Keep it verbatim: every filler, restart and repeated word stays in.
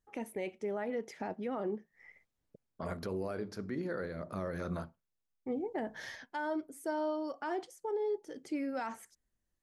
podcast, Nick. Delighted to have you on. I'm delighted to be here, Ariadna. Yeah. Um, so I just wanted to ask